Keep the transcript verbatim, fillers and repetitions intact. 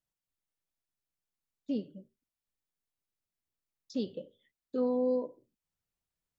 ठीक है। ठीक है। तो